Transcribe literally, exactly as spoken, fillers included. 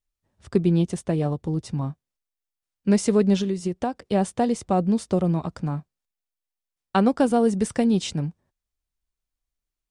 В кабинете стояла полутьма. Но сегодня жалюзи так и остались по одну сторону окна. Оно казалось бесконечным,